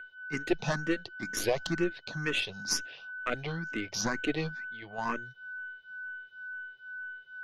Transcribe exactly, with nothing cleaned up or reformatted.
independent executive commissions under the Executive Yuan.